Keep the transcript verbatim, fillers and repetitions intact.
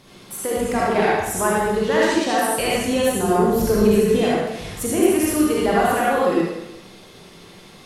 пятого декабря. С вами в ближайший час эс би эс на русском языке. Всегда эти студии для вас работают.